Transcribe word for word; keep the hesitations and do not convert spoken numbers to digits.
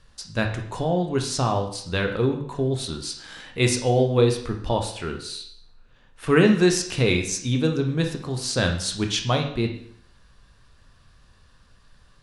that to call results their own causes is always preposterous. For in this case, even the mythical sense, which might be